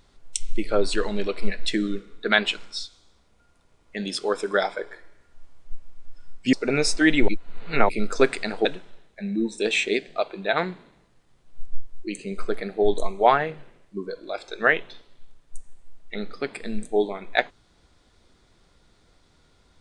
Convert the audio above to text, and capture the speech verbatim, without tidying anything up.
because you're only looking at two dimensions in these orthographic views. But in this three D one, you know, we can click and hold and move this shape up and down. We can click and hold on Y, move it left and right, and click and hold on X